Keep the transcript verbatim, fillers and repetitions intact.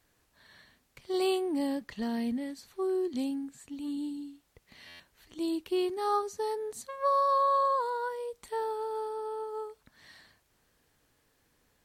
Klinge, kleines Frühlingslied, flieg hinaus ins Weite.